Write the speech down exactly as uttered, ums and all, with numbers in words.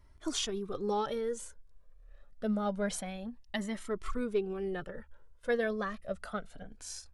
He'll show you what law is," the mob were saying, as if reproving one another for their lack of confidence.